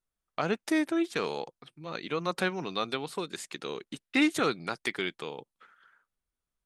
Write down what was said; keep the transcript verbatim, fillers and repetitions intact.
ある程度以上、まあいろんな食べ物何でもそうですけど、一定以上になってくると、